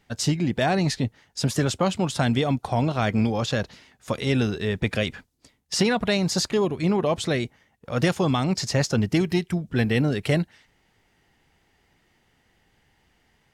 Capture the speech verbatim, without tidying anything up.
artikel i Berlingske, som stiller spørgsmålstegn ved, om kongerækken nu også er et forældet øh, begreb. Senere på dagen, så skriver du endnu et opslag, og det har fået mange til tasterne. Det er jo det, du blandt andet kan.